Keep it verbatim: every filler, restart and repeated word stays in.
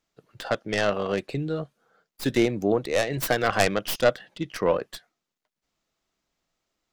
und hat mehrere Kinder. Zudem wohnt er in seiner Heimatstadt Detroit.